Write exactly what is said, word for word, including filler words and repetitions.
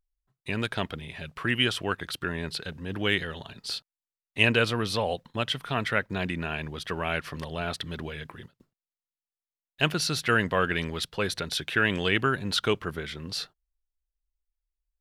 and the company had previous work experience at Midway Airlines, and as a result, much of Contract ninety-nine was derived from the last Midway agreement. Emphasis during bargaining was placed on securing labor and scope provisions,